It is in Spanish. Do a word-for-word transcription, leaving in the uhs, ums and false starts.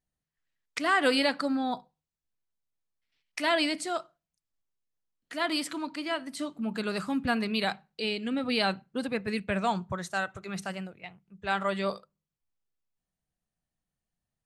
Claro, y era como, claro, y de hecho, claro, y es como que ella, de hecho, como que lo dejó en plan de, mira, eh, no me voy a, no te voy a pedir perdón por estar, porque me está yendo bien. En plan rollo,